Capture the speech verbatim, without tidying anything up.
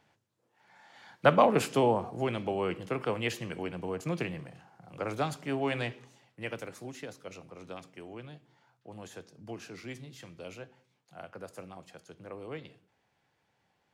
Добавлю, что войны бывают не только внешними, войны бывают внутренними. Гражданские войны, в некоторых случаях, скажем, гражданские войны уносят больше жизней, чем даже когда страна участвует в мировой войне.